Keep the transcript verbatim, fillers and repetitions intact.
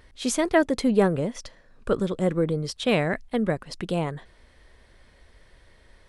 She sent out the two youngest, put little Edward in his chair, and breakfast began.